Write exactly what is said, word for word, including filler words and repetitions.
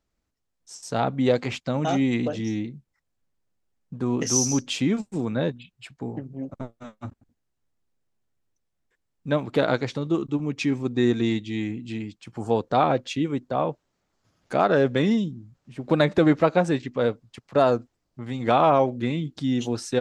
sabe? E a questão Ah, de, mas de, do, do esse... motivo, né? de, tipo, Uhum. não, porque a questão do, do motivo dele de, de, tipo, voltar ativa e tal, cara, é bem, tipo, conecta bem pra cacete, tipo, é, tipo, pra vingar alguém que você